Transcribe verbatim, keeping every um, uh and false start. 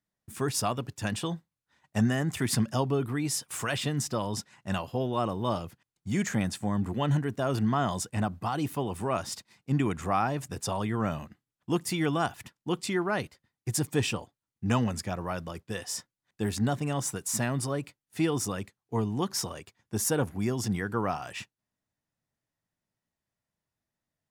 First saw the potential? And then through some elbow grease, fresh installs, and a whole lot of love, you transformed one hundred thousand miles and a body full of rust into a drive that's all your own. Look to your left. Look to your right. It's official. No one's got a ride like this. There's nothing else that sounds like, feels like, or looks like the set of wheels in your garage.